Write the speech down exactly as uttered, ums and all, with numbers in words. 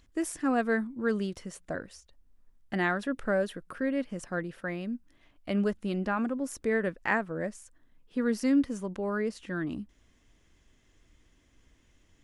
This, however, relieved his thirst. An hour's repose recruited his hardy frame, and with the indomitable spirit of avarice, he resumed his laborious journey.